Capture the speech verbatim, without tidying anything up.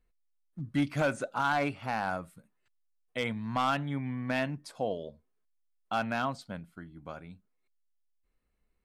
Because I have a monumental announcement for you, buddy.